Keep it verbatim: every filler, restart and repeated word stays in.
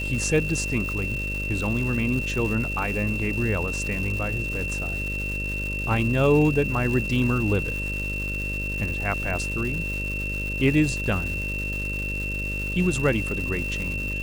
He said distinctly, his only remaining children, Ida and Gabriella, standing by his bedside, "I know that my Redeemer liveth." And at half past three, "It is done." He was ready for the great change.